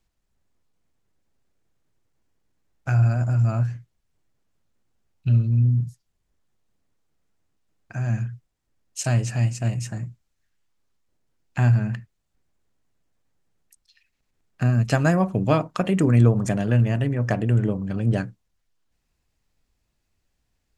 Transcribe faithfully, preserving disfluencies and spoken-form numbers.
อ่าฮะอ่าฮะอืมอ่าใช่ใช่ใช่ใช่อ่าฮะอ่าจำได้ว่าผมก็ก็ได้ดูในโรงเหมือนกันนะเรื่องเนี้ยได้มีโอกาสได้ดูในโรงเหมือนกันเรื่องยักษ์